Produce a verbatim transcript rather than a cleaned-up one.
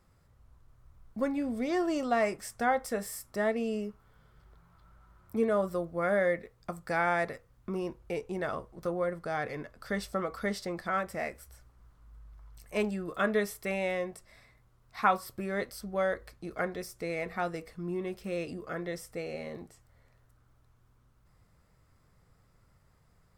when you really like start to study, you know, the word of God, I mean, it, you know, the word of God in from a Christian context, and you understand how spirits work, you understand how they communicate, you understand